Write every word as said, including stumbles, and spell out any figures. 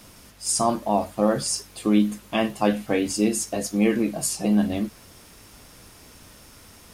Some authors treat antiphrasis as merely a synonym.